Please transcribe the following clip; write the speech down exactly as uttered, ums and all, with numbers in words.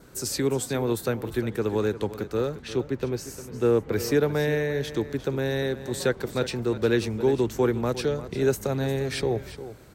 Със сигурност няма да оставим противника да владее топката. Ще опитаме да пресираме, ще опитаме по всякакъв начин да отбележим гол, да отворим мача и да стане шоу.